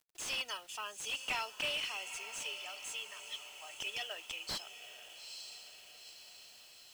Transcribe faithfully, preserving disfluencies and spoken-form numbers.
智能泛指較機械展示有智能行為嘅一類技術。